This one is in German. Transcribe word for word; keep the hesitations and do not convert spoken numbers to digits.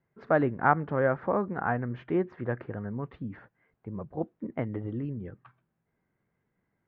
Die kurzweiligen Abenteuer folgen einem stets wiederkehrenden Motiv: dem abrupten Ende der Linie.